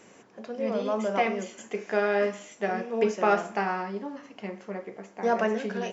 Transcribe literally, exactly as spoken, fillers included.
I don't think my mum allowed me to collect no sia ya but I never collect